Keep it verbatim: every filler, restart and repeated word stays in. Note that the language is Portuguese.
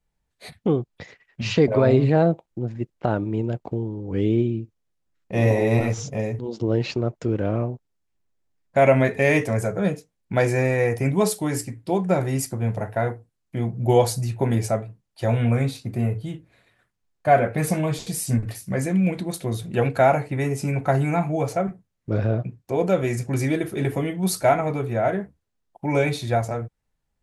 Hum, Chegou aí Então, já vitamina com whey, é, umas, é. uns lanches natural. Cara, mas, é, então, exatamente. Mas é, tem duas coisas que toda vez que eu venho pra cá, eu, eu gosto de comer, sabe? Que é um lanche que tem aqui. Cara, pensa num lanche simples, mas é muito gostoso. E é um cara que vem assim no carrinho na rua, sabe? Aham. Toda vez. Inclusive, ele, ele foi me buscar na rodoviária com o lanche já, sabe?